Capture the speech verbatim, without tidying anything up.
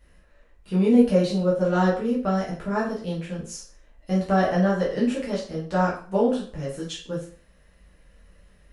Communicating with the library by a private entrance and by another intricate and dark vaulted passage with